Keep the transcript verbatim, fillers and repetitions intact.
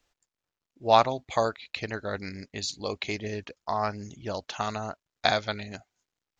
Wattle Park Kindergarten is located on Yeltana Avenue.